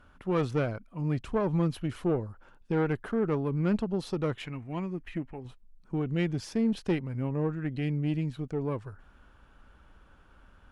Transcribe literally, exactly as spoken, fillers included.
'Twas that, only twelve months before, there had occurred a lamentable seduction of one of the pupils who had made the same statement in order to gain meetings with her lover.